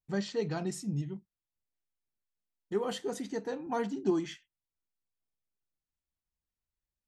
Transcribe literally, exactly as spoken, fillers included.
vai chegar nesse nível. Eu acho que eu assisti até mais de dois.